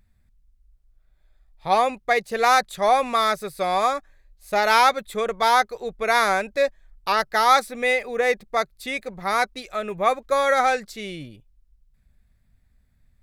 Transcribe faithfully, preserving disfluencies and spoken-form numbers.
हम पछिला छओ माससँ शराब छोड़बाक उपरान्त आकाशमे उड़ैत पक्षीक भाँति अनुभव कऽ रहल छी।